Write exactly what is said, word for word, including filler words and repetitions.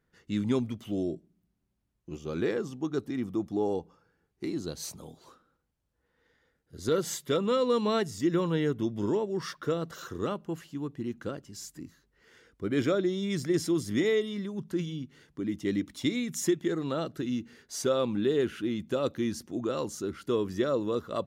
и в нем дупло. Залез богатырь в дупло и заснул. Застонала мать зеленая дубровушка от храпов его перекатистых. Побежали из лесу звери лютые, полетели птицы пернатые. Сам леший так и испугался, что взял в охапку